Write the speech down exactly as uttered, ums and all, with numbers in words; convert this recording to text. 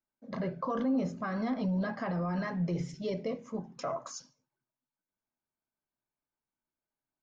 Recorren España en una caravana de siete food trucks.